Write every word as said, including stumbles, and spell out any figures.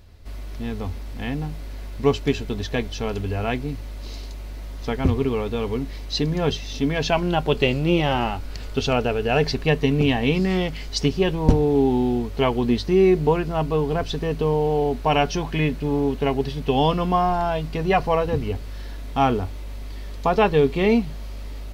Εδώ, ένα. Μπρος πίσω το δισκάκι του σαράντα πέντε. Θα κάνω γρήγορα τώρα πολύ. Σημειώσεις. Σημειώσεις αν είναι από ταινία το σαράντα πέντε. Σε ποια ταινία είναι. Στοιχεία του τραγουδιστή. Μπορείτε να γράψετε το παρατσούκλι του τραγουδιστή, το όνομα και διάφορα τέτοια. Άλλα. Πατάτε OK.